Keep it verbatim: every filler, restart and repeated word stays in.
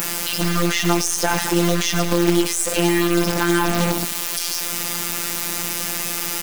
emotional stuff, emotional beliefs, and um,